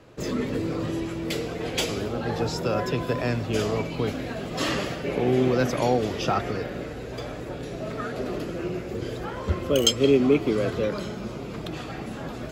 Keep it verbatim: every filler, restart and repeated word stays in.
Let me just uh, take the end here real quick. Oh, that's all chocolate. It's like a hidden Mickey right there.